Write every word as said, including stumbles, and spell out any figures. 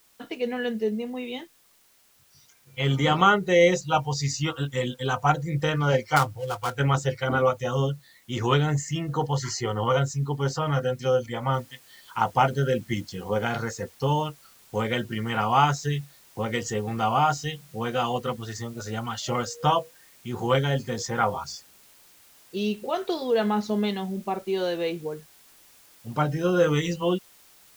que no lo entendí muy bien. El diamante es la posición, el, el, la parte interna del campo, la parte más cercana al bateador, y juegan cinco posiciones, juegan cinco personas dentro del diamante, aparte del pitcher. Juega el receptor, juega el primera base, juega el segunda base, juega otra posición que se llama shortstop y juega el tercera base. ¿Y cuánto dura más o menos un partido de béisbol? Un partido de béisbol